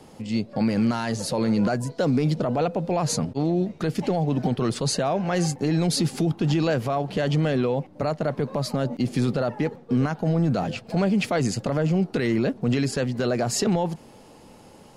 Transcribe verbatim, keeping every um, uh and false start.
de homenagens, de solenidades e também de trabalho à população. O CREFI tem um órgão do controle social, mas ele não se furta de levar o que há de melhor para a terapia ocupacional e fisioterapia na comunidade. Como é que a gente faz isso? Através de um trailer, onde ele serve de delegacia móvel.